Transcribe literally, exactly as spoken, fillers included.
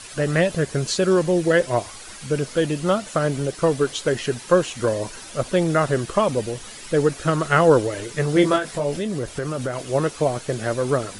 They met a considerable way off, but if they did not find in the coverts they should first draw, a thing not improbable, they would come our way, and we might fall in with them about one o'clock and have a run.